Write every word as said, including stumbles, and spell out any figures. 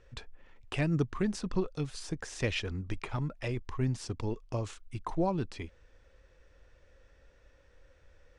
Can the principle of succession become a principle of equality?